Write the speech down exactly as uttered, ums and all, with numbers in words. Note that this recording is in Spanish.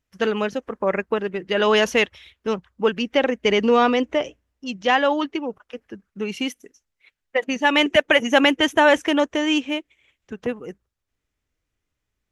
del almuerzo, por favor, recuerde, ya lo voy a hacer. No, volví, te reiteré nuevamente y ya lo último, porque tú lo hiciste. Precisamente, precisamente esta vez que no te dije, tú te,